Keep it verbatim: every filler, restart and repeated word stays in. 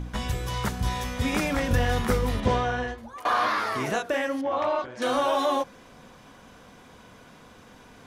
We remember one. Get up and walk, no.